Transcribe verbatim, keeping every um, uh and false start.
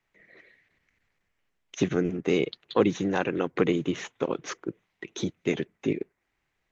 自分でオリジナルのプレイリストを作って聴いてるっていう